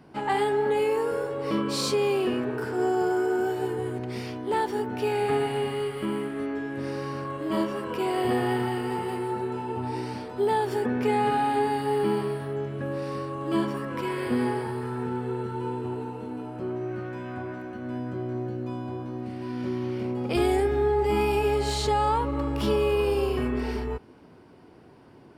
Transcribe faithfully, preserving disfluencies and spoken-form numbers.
I knew she could love again, love again, love again, love again. In these shopkeepers